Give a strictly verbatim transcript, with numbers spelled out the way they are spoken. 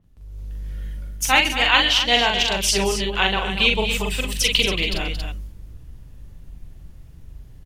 Zeige mir alle Schnellladestationen in einer Umgebung von fünfzig Kilometern.